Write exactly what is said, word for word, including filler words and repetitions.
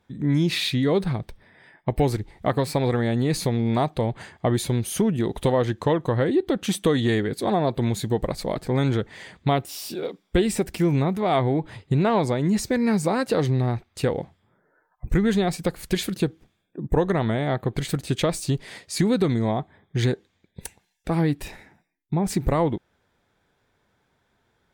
nižší odhad. A pozri, ako samozrejme ja nie som na to, aby som súdil, kto váži koľko, hej, je to čisto jej vec, ona na to musí popracovať, lenže mať päťdesiat kilogramov nadváhu je naozaj nesmierna záťaž na telo. A približne asi tak v tri štvrte programe, ako tri štvrte časti, si uvedomila, že David, mal si pravdu.